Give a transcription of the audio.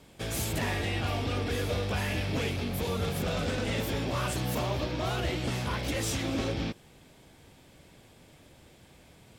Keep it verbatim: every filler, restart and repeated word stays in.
Standing on the riverbank, waiting for the flood, and if it wasn't for the money, I guess you wouldn't.